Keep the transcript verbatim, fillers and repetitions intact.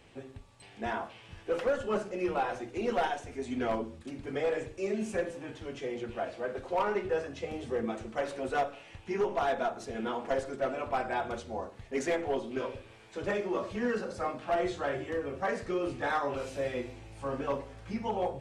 Now, the first was inelastic. Inelastic, as you know, demand is insensitive to a change in price, right? The quantity doesn't change very much. When price goes up, people buy about the same amount. When price goes down, they don't buy that much more. An example is milk. So take a look. Here's some price right here. The price goes down, let's say, for milk. People don't